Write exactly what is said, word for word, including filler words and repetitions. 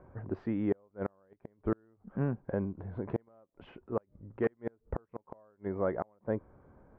the C E O of N R A came through mm. and came up, like gave me his personal card, and he's like, I want to thank